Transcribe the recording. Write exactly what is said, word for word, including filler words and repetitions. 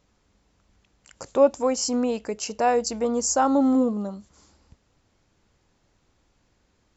кто твой семейка читаю тебя не самым умным